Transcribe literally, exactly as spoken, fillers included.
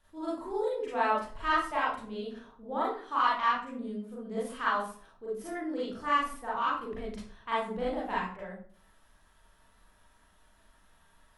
Well, the cooling draught passed out to me one hot afternoon from this house would certainly class the occupant as a benefactor.